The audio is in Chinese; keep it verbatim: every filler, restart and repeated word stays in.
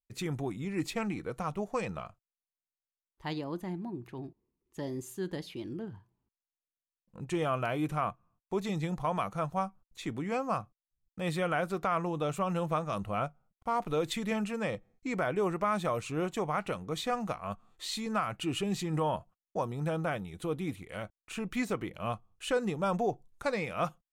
进步一日千里的大都会呢。他游在梦中，怎思得寻乐？这样来一趟，不尽情跑马看花，岂不冤枉？那些来自大陆的双城返港团，巴不得七天之内一百六十八小时就把整个香港吸纳至身心中。我明天带你坐地铁，吃披萨饼，山顶漫步，看电影。